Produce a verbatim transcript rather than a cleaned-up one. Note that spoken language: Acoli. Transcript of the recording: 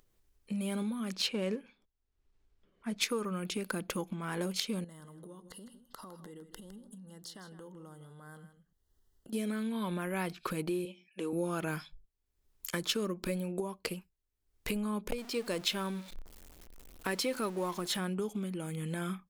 Nino mo acel ma curune tye ka tuk malo ci oneno gwoki ka obedo piny inget canduk lonyo man. Gin angో marac kwedi luwora? Acuru penyo gwoki. Pi ngo pe itye ka cam? Atye ka gwoko canduk me lonyona.